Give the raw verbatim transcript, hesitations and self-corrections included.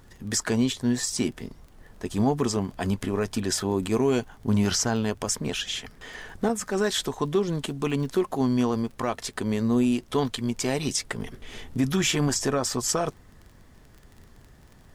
в бесконечную степень. Таким образом, они превратили своего героя в универсальное посмешище. Надо сказать, что художники были не только умелыми практиками, но и тонкими теоретиками. Ведущие мастера соцарта